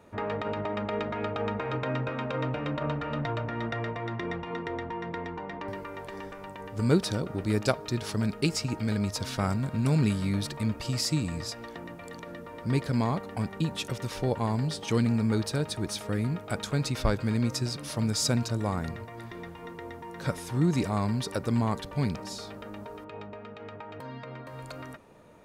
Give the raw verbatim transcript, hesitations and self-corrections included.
The motor will be adapted from an eighty millimeter fan normally used in P Cs. Make a mark on each of the four arms joining the motor to its frame at twenty-five millimeters from the center line. Cut through the arms at the marked points.